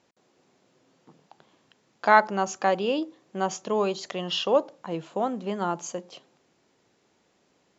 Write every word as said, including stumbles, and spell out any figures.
как на скорей настроить скриншот айфон двенадцать